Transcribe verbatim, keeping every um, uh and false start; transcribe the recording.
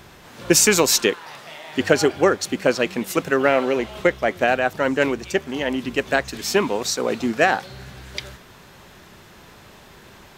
The sizzle stick, because it works, because I can flip it around really quick like that. After I'm done with the Tiffany, I need to get back to the cymbal, so I do that.